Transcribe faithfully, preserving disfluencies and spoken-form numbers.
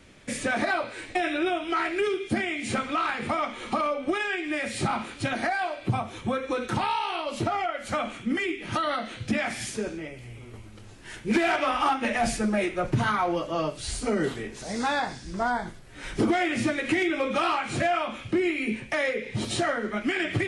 to help in the little minute things of life. Her, her willingness uh, to help uh, would, would cause her to meet her destiny. Never underestimate the power of service. Amen. Amen. The greatest in the kingdom of God shall be a servant. Many people